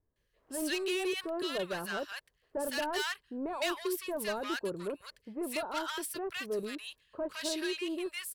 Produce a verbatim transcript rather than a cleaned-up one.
زنگیریَن کٔر وضاحت سردار مےٚ اوسُے ژےٚ وعدٕ کوٚرمُت زِ بہٕ آسہٕ پرٛٮ۪تھ ؤری خۄشحٲلی ہٕنٛدِس